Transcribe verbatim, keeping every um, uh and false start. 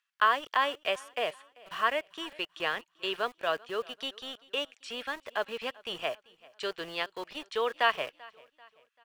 I I S F Bharat की विज्ञान एवं प्रौद्योगिकी की एक जीवंत अभिव्यक्ति है जो दुनिया को भी जोड़ता है।